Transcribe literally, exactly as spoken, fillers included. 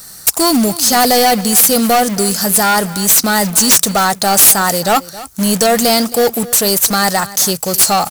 को मुख्यालय डिसेम्बर दुई हजार बीस मा जिस्टबाट सारेर नेदरल्यान्डको उट्रेचमा राखिएको छ।